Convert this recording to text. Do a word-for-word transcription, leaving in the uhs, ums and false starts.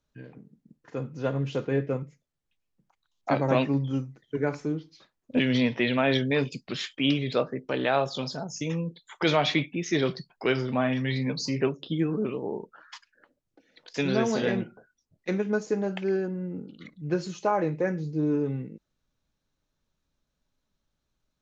Portanto, já não me chateia tanto. Agora ah, então, aquilo de, de pegar sustos. Imagina, tens mais medo, tipo espíritos, ou tipo palhaços, não sei assim, tipo, coisas mais fictícias, ou tipo coisas mais, imagina, um serial killer, ou tipo, cenas não, desse é, é mesmo a cena de, de assustar, entendes? De